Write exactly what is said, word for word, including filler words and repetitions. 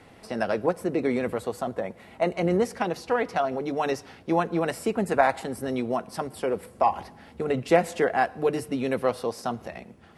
That, like, what's the bigger universal something? And, and in this kind of storytelling, what you want is you want, you want a sequence of actions, and then you want some sort of thought. You want to gesture at what is the universal something.